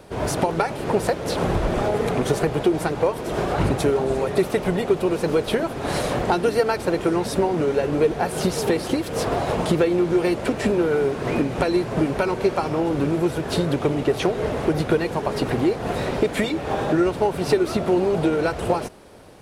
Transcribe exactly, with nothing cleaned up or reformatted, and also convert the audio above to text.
Sportback concept, donc ce serait plutôt une cinq portes. On va tester le public autour de cette voiture. Un deuxième axe avec le lancement de la nouvelle A six Facelift qui va inaugurer toute une, une, palette, une palanquée pardon, de nouveaux outils de communication, Audi Connect en particulier. Et puis le lancement officiel aussi pour nous de l'A trois.